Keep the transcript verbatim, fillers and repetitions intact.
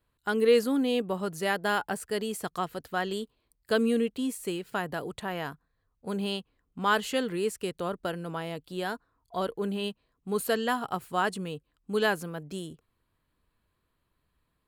انگریزوں نے بہت زیادہ عسکری ثقافت والی کمیونٹیز سے فائدہ اٹھایا، انہیں مارشل ریس کے طور پر نمایاں کیا اور انہیں مسلح افواج میں ملازمت دی۔